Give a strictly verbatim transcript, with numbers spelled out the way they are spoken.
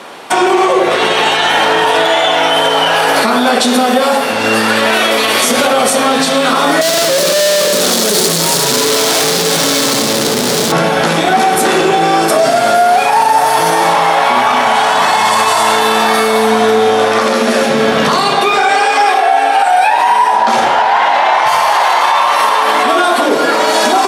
ካላችሁ ታዲያ ስጠራው ስማችሁን አሜን